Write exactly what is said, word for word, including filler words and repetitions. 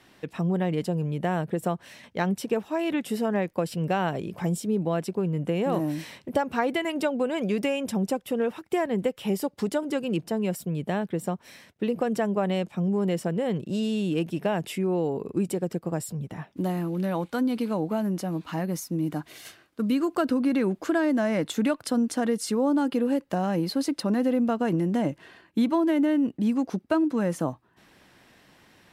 방문할 예정입니다. 그래서 양측의 화해를 주선할 것인가 이 관심이 모아지고 있는데요. 네. 일단 바이든 행정부는 유대인 정착촌을 확대하는 데 계속 부정적인 입장이었습니다. 그래서 블링컨 장관의 방문에서는 이 얘기가 주요 의제가 될 것 같습니다. 네, 오늘 어떤 얘기가 오가는지 한번 봐야겠습니다. 또 미국과 독일이 우크라이나에 주력 전차를 지원하기로 했다. 이 소식 전해드린 바가 있는데 이번에는 미국 국방부에서